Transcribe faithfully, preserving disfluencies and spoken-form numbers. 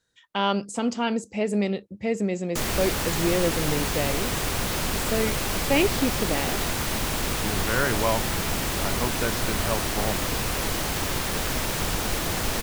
Um, sometimes pessimism, pessimism is cloaked as realism these days. So thank you for that. You're very welcome. I hope that's been helpful.